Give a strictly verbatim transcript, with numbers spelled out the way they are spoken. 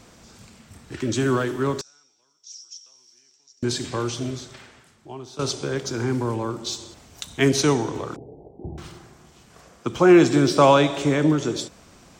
It can generate real-time alerts for stolen vehicles, missing persons, wanted suspects, and Amber Alerts, and Silver Alert. The plan is to install eight cameras at